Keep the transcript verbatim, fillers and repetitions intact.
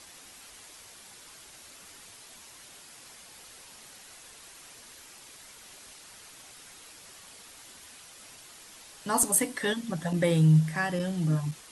Nossa, você canta também. Caramba.